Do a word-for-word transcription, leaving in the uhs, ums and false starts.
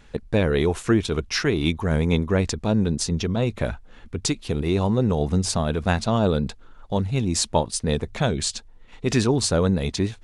berry or fruit of a tree growing in great abundance in Jamaica, particularly on the northern side of that island, on hilly spots near the coast. It is also a native